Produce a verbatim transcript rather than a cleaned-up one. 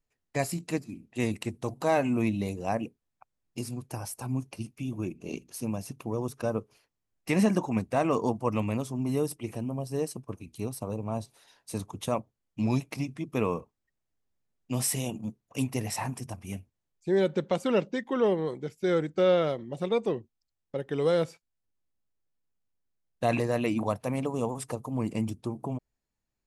Casi que, que, que toca lo ilegal. Es, muy- está, está muy creepy, güey. Eh, se me hace que voy a buscar. ¿Tienes el documental o, o por lo menos un video explicando más de eso? Porque quiero saber más. Se escucha muy creepy, pero no sé, mu- interesante también. Sí, mira, te paso el artículo de este ahorita más al rato para que lo veas. Dale, dale. Igual también lo voy a buscar como en YouTube, como